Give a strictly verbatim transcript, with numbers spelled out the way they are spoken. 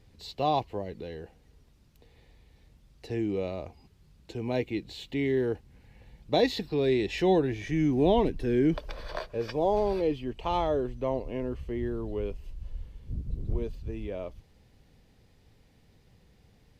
stop right there to uh, to make it steer basically as short as you want it to, as long as your tires don't interfere with with the uh,